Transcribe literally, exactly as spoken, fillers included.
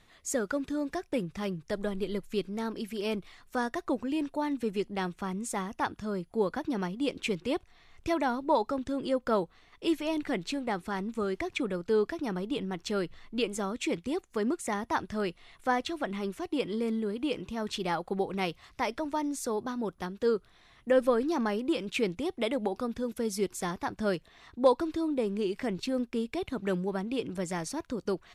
Sở Công Thương các tỉnh thành, Tập đoàn Điện lực Việt Nam E V N và các cục liên quan về việc đàm phán giá tạm thời của các nhà máy điện chuyển tiếp. Theo đó, Bộ Công Thương yêu cầu E V N khẩn trương đàm phán với các chủ đầu tư các nhà máy điện mặt trời, điện gió chuyển tiếp với mức giá tạm thời và cho vận hành phát điện lên lưới điện theo chỉ đạo của Bộ này tại công văn số ba một tám tư. Đối với nhà máy điện chuyển tiếp đã được Bộ Công Thương phê duyệt giá tạm thời, Bộ Công Thương đề nghị khẩn trương ký kết hợp đồng mua bán điện và rà soát thủ tục